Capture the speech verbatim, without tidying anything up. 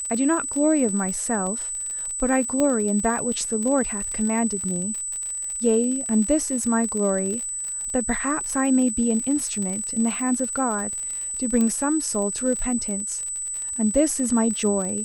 I do not glory of myself, but I glory in that which the Lord hath commanded me. Yea, and this is my glory, that perhaps I may be an instrument in the hands of God, to bring some soul to repentance. And this is my joy,